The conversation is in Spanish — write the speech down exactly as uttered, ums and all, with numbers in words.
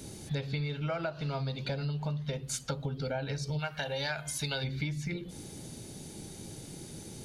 Definir lo latinoamericano en un contexto cultural es una tarea, si no difícil,